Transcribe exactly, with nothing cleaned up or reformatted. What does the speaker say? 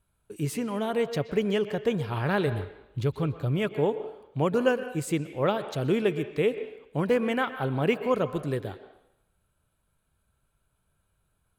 ᱤᱥᱤᱱ ᱚᱲᱟᱜ ᱨᱮ ᱪᱟᱹᱯᱲᱤ ᱧᱮᱞ ᱠᱟᱛᱮᱧ ᱦᱟᱦᱟᱲᱟ ᱞᱮᱱᱟ ᱡᱚᱠᱷᱚᱱ ᱠᱟᱹᱢᱤᱭᱟᱹ ᱠᱚ ᱢᱚᱰᱩᱞᱟᱨ ᱤᱥᱤᱱ ᱚᱲᱟᱜ ᱪᱟᱹᱞᱩᱭ ᱞᱟᱹᱜᱤᱫ ᱛᱮ ᱚᱸᱰᱮ ᱢᱮᱱᱟᱜ ᱟᱞᱢᱟᱨᱤ ᱠᱚ ᱨᱟᱹᱯᱩᱫ ᱞᱮᱫᱟ ᱾